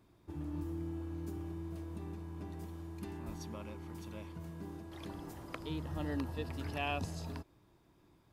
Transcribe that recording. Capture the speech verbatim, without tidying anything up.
That's about it for today. eight hundred fifty casts.